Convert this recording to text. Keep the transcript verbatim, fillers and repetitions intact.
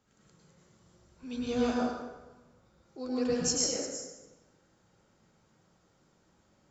У меня умер отец.